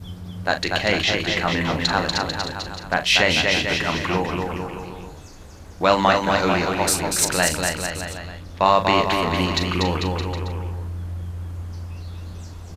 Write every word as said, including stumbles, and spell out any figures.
That decay should become immortality. That shame should become glory. Well might the holy apostle exclaim, far be it from me to glory.